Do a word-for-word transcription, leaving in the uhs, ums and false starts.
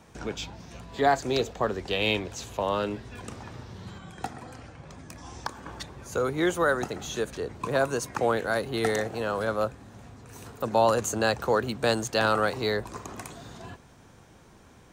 which, if you ask me, is part of the game. It's fun. So here's where everything shifted. We have this point right here. You know, we have a, a ball that hits the net cord. He bends down right here.